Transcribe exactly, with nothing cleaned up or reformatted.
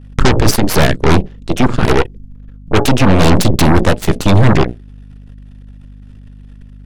purpose exactly did you hide it? What did you mean to do with that fifteen hundred?